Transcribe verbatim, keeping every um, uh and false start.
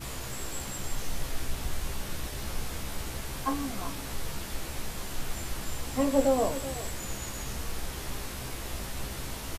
ああ、なるほど。